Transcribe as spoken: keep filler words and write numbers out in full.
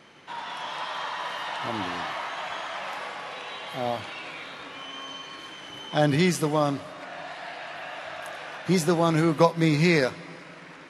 Uh, and he's the one, he's the one who got me here.